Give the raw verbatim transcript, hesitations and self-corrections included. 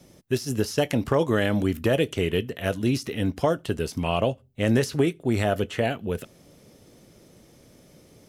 This is the second program we've dedicated, at least in part, to this model, and this week we have a chat with